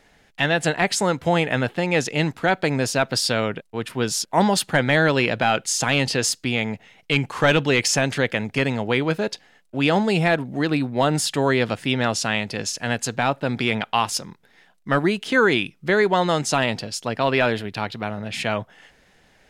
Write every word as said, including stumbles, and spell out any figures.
And that's an excellent point. And the thing is, in prepping this episode, which was almost primarily about scientists being incredibly eccentric and getting away with it, we only had really one story of a female scientist, and it's about them being awesome. Marie Curie, very well-known scientist, like all the others we talked about on this show.